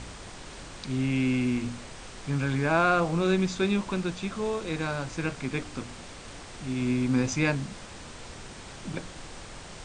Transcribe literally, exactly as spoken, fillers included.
Y, y en realidad uno de mis sueños cuando chico era ser arquitecto. Y me decían,